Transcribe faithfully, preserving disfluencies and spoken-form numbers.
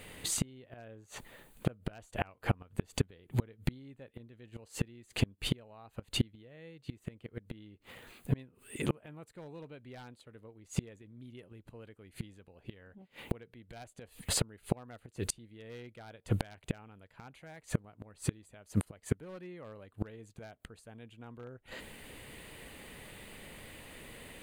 see as the best outcome of this debate? Would it be that individual cities can peel off of T V A? Do you think it would be, I mean, and let's go a little bit beyond sort of what we see as immediately politically feasible here. Mm-hmm. Would it be best if some reform efforts at T V A got it to back down on the contracts and let more cities have some flexibility, or like raised that percentage number?